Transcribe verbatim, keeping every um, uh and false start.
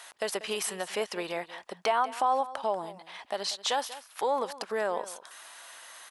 There's a piece in the fifth reader, The Downfall of Poland, that is just full of thrills.